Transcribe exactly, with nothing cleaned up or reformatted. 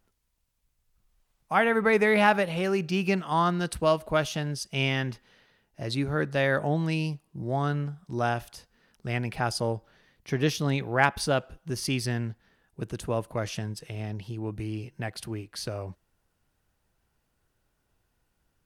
All right, everybody, there you have it. Hailie Deegan on the twelve questions. And as you heard there, only one left. Landon Cassill traditionally wraps up the season with the twelve questions, and he will be next week. So